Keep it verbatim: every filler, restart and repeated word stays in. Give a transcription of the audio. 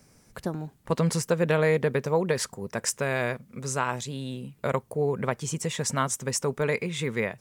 k tomu. Potom, co jste vydali debutovou desku, tak jste v září roku dva tisíce šestnáct vystoupili i živě.